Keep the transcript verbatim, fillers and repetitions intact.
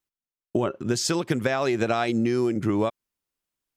what, the Silicon Valley that I knew and grew up